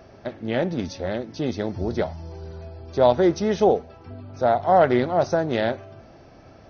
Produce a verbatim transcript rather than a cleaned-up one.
年底前进行补缴，缴费基数在二零二三年